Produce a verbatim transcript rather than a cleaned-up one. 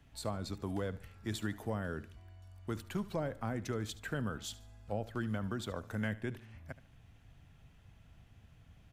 size of the web is required. With two-ply I-joist trimmers, all three members are connected